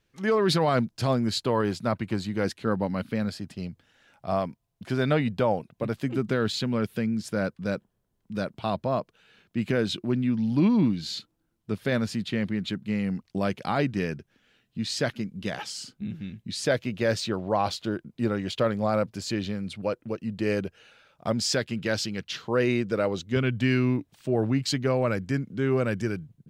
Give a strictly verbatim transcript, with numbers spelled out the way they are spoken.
The only reason why I'm telling this story is not because you guys care about my fantasy team, um, because I know you don't, but I think that there are similar things that that that pop up. Because when you lose the fantasy championship game like I did, you second guess. Mm-hmm. You second guess your roster, you know, your starting lineup decisions, what what you did. I'm second guessing a trade that I was going to do four weeks ago and I didn't do, and I did a